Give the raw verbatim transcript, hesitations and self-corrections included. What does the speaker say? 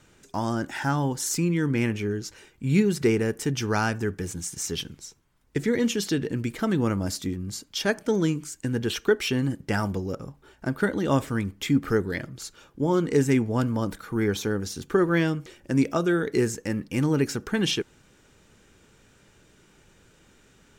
on how senior managers use data to drive their business decisions. If you're interested in becoming one of my students, check the links in the description down below. I'm currently offering two programs. One is a one-month career services program, and the other is an analytics apprenticeship.